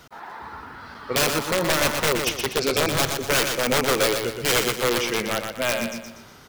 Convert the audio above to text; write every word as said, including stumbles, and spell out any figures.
But I'll defer my approach because I don't have to write for an overload to appear before issuing my command.